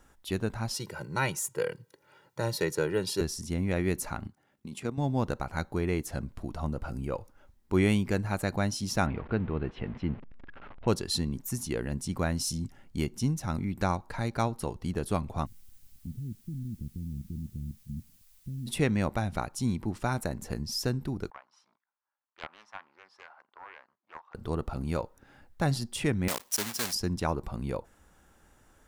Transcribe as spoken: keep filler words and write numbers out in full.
觉得他是一个很 nice 的人，但随着认识的时间越来越长，你却默默地把他归类成普通的朋友，不愿意跟他在关系上有更多的前进。或者是你自己的人际关系也经常遇到开高走低的状况，你可以顺利的跟人建立关系，但却没有办法进一步发展成深度的关系。表面上你认识了很多人，有很多的朋友，但是却没有真正深交的朋友。